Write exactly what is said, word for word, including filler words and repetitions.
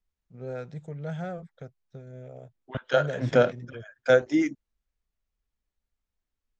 دي كلها كانت آه، وانت حوالي انت ألفين جنيه دلوقتي. انت دي